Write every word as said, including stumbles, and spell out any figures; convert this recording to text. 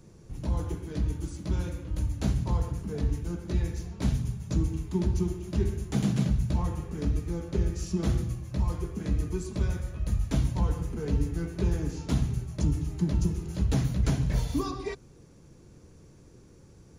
Arrepende do spec, arrepende do dente, tuk tuk tuk tuk. Arrepende do dente, arrepende do spec, arrepende do dente, tuk tuk tuk.